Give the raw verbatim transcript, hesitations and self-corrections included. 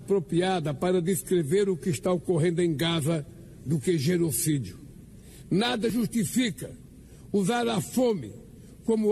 apropriada para descrever o que está ocorrendo em Gaza do que genocídio. Nada justifica usar a fome como